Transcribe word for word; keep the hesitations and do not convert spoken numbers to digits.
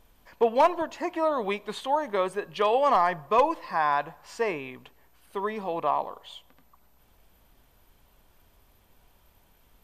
But one particular week, the story goes that Joel and I both had saved three whole dollars.